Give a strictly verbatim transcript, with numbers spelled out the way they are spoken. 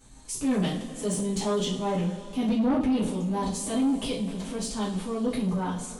Experiment, says an intelligent writer, can be more beautiful than that of setting the kitten for the first time before a looking glass.